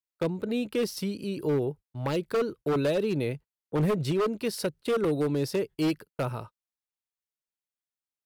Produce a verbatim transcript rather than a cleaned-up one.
Company के CEO Michael ओ'लेरी ने उन्हें जीवन के सच्चे लोगों में से एक कहा।